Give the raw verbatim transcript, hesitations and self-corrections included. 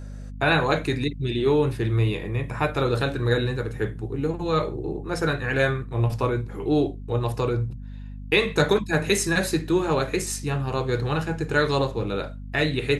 انا مؤكد ليك مليون في المية ان انت حتى لو دخلت المجال اللي انت بتحبه، اللي هو مثلا اعلام، ولنفترض حقوق، ولنفترض، انت كنت هتحس نفس التوهه، وهتحس يا نهار ابيض، هو انا خدت تراك غلط ولا لا؟ اي حته